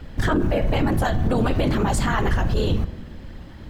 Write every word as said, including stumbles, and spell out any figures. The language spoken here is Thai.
คำเป๊ะๆมันจะดูไม่เป็นธรรมชาตินะคะพี่